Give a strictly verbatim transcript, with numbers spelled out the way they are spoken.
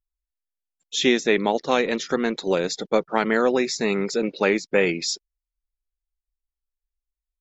She is a multi-instrumentalist but primarily sings and plays bass.